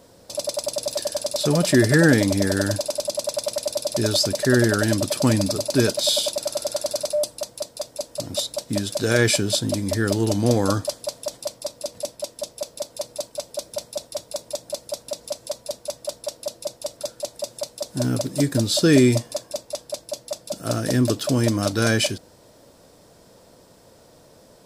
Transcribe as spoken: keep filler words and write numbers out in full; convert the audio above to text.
So what you're hearing here is the carrier in between the bits. Let's use dashes and you can hear a little more. Uh, but you can see uh, in between my dashes